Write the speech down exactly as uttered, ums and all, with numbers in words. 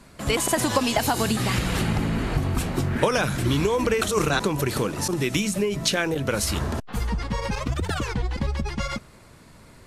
Esa es su comida favorita. Hola, mi nombre es Urra con frijoles, de Disney Channel Brasil.